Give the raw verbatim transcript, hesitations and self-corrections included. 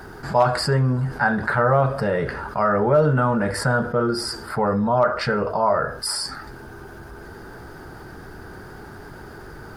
Boxing and karate are well-known examples for martial arts.